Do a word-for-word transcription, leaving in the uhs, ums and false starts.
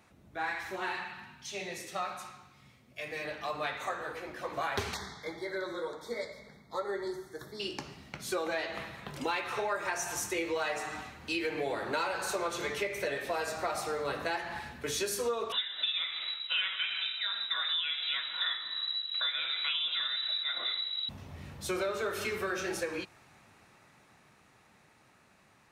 Back flat, chin is tucked, and then uh, my partner can come by and give it a little kick underneath the feet so that my core has to stabilize even more. Not so much of a kick that it flies across the room like that, but just a little. So those are a few versions that we